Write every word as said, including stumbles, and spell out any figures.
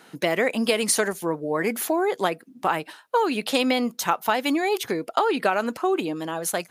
better and getting sort of rewarded for it, like by, oh, you came in top five in your age group. Oh, you got on the podium. And I was like,